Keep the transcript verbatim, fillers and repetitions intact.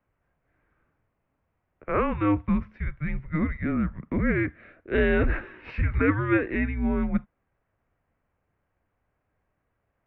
I don't know if those two things go together, but okay. And she's never met anyone with